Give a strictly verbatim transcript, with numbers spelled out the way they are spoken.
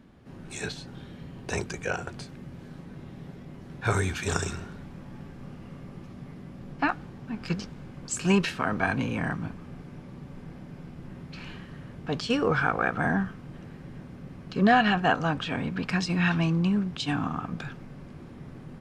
Yes, thank the gods. How are you feeling? Oh, I could sleep for about a year. But, but you, however, do not have that luxury because you have a new job.